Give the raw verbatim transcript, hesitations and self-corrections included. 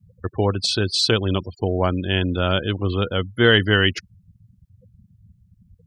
report. It's it's certainly not the full one, and uh, it was a, a very very